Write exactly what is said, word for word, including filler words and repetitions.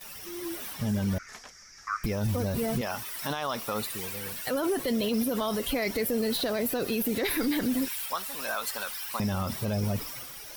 and then the yeah, that, yeah, yeah, and I like those two. They're... I love that the names of all the characters in this show are so easy to remember. One thing that I was going to point out that I like